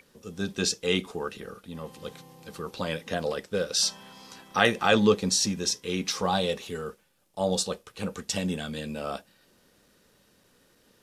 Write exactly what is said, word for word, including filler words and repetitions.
this A chord here, you know, like if we were playing it kind of like this, I, I look and see this A triad here, almost like kind of pretending I'm in, uh,